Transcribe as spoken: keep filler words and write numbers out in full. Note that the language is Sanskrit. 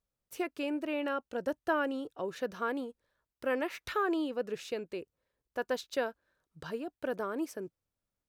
स्वास्थ्यकेन्द्रेण प्रदत्तानि औषधानि प्रणष्टानि इव दृश्यन्ते, ततश्च भयप्रदानि सन्ति।